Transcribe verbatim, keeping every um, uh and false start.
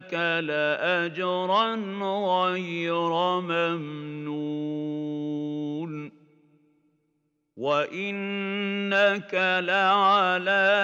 لأجرا غير ممنون وإنك لعلى